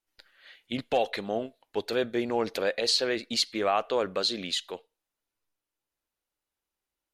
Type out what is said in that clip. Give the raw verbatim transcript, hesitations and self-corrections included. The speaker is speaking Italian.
Il Pokémon potrebbe inoltre essere ispirato al basilisco.